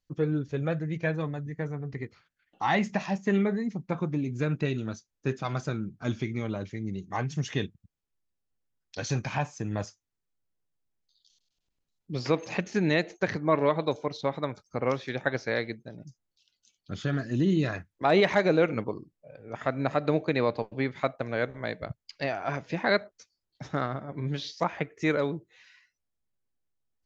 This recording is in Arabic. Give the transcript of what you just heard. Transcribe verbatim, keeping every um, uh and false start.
في ال- في الماده دي كذا والماده دي كذا، فانت كده عايز تحسن الماده دي، فبتاخد الاكزام تاني مثلا، تدفع مثلا ألف جنيه ولا ألفين جنيه، ما عنديش مشكله عشان تحسن مثلا. بالظبط، حته ان هي تتاخد مره واحده وفرصه واحده ما تتكررش دي حاجه سيئه جدا يعني. عشان ما- ليه يعني؟ مع اي حاجه ليرنبل، حد حد ممكن يبقى طبيب حتى من غير ما يبقى يعني في حاجات مش صح كتير قوي.